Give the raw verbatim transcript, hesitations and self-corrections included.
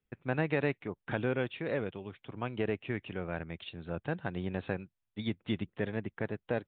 Etmene gerek yok. Kalori açığı evet oluşturman gerekiyor kilo vermek için zaten. Hani yine sen yed- yediklerine dikkat et